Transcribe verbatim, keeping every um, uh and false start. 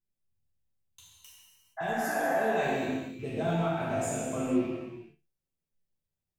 An sa ƙwallaye da dama a gasar ƙwallo.